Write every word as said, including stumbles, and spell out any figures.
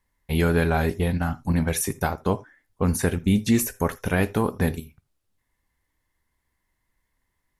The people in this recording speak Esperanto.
En la de la Jena Universitato konserviĝis portreto de li.